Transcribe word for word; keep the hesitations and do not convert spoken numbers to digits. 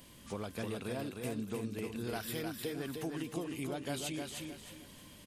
por la calle Real, en donde la gente del público iba casi